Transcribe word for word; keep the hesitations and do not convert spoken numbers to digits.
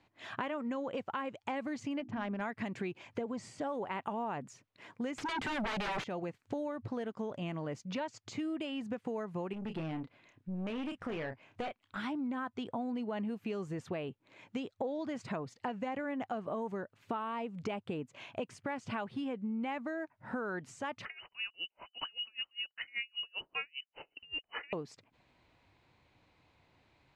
I don't know if I've ever seen a time in our country that was so at odds. Listening to a radio show with four political analysts just two days before voting began made it clear that I'm not the only one who feels this way. The oldest host, a veteran of over five decades, expressed how he had never heard such host